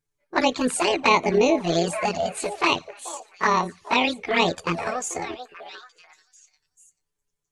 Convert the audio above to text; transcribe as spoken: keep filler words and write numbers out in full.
What I can say about the movie is that its effects are very great and awesome.